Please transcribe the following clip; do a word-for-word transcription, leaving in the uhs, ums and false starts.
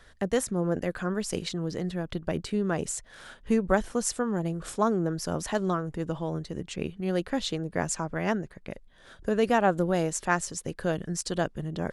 At this moment their conversation was interrupted by two mice, who, breathless from running, flung themselves headlong through the hole into the tree, nearly crushing the grasshopper and the cricket, though they got out of the way as fast as they could and stood up in a dark